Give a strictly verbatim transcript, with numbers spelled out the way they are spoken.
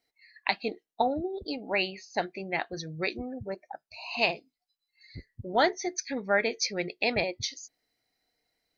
I can only erase something that was written with a pen. Once it's converted to an image,